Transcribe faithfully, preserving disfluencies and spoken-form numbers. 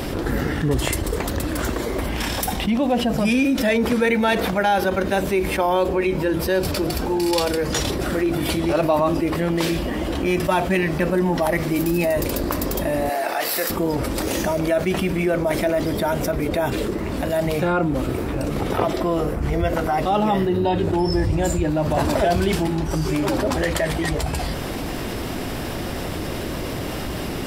ठीक होगा Shah ji, thank you very much. बड़ा ज़बरदस्त एक शौक, बड़ी दिलचस्प गुफ्तगू और बड़ी खुशी बाबा देखने को मिली। एक बार फिर डबल मुबारक देनी है अशरत को कामयाबी की भी, और माशाल्लाह जो चांद सा बेटा अल्लाह ने आपको हिम्मत अता की। अल्हम्दुलिल्लाह की दो बेटियां थी, अल्लाह पाक फैमिली कंप्लीट हो गई।